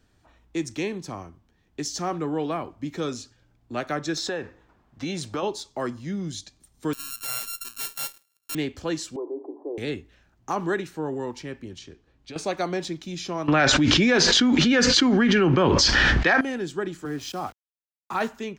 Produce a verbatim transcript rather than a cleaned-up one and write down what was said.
It's game time. It's time to roll out because, like I just said, these belts are used for these guys to get in a place where they can say, hey, I'm ready for a world championship. Just like I mentioned Keyshawn last week, he has two he has two regional belts. That man is ready for his shot. I think